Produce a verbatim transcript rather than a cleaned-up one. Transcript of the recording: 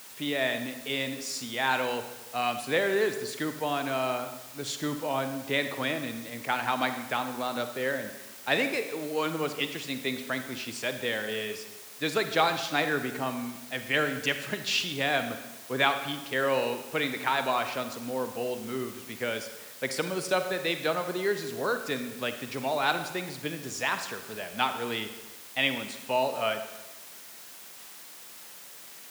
p m in Seattle. Um, so there it is, the scoop on uh, the scoop on Dan Quinn and, and kind of how Mike Macdonald wound up there. And I think it, one of the most interesting things, frankly, she said there is, does like John Schneider become a very different G M without Pete Carroll putting the kibosh on some more bold moves? Because like some of the stuff that they've done over the years has worked, and like the Jamal Adams thing has been a disaster for them. Not really anyone's fault. Uh,